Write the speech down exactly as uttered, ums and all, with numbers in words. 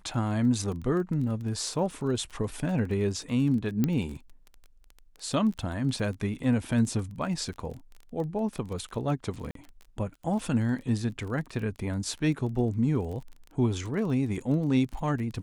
times the burden of this sulphurous profanity is aimed at me, sometimes at the inoffensive bicycle, or both of us collectively. But oftener is it directed at the unspeakable mule, who is really the only party to